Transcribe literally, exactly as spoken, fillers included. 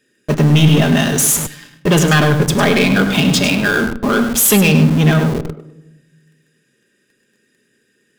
what the medium is. It doesn't matter if it's writing or painting or, or singing, you know,